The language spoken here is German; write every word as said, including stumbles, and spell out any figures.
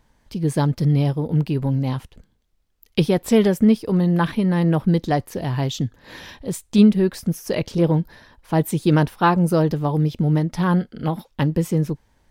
Die gesamte nähere Umgebung nervt. Ich erzähle das nicht, um im Nachhinein noch Mitleid zu erheischen. Es dient höchstens zur Erklärung, falls sich jemand fragen sollte, warum ich momentan noch ein bisschen so